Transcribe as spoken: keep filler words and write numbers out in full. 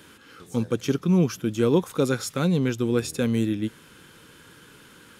Он подчеркнул, что диалог в Казахстане между властями и религией